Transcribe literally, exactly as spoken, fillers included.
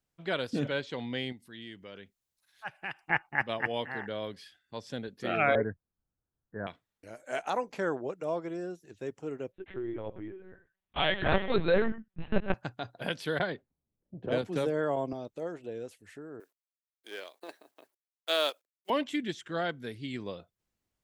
I've got a special meme for you, buddy, about Walker dogs. I'll send it to All you right. later. Yeah. yeah. I don't care what dog it is. If they put it up the tree, I'll be there. I, I was there. That's right. Duff was Duff. there on uh, Thursday, that's for sure. Yeah. uh, Why don't you describe the Gila